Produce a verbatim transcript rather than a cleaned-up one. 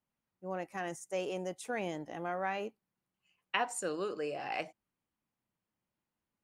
You want to kind of stay in the trend. Am I right? Absolutely. I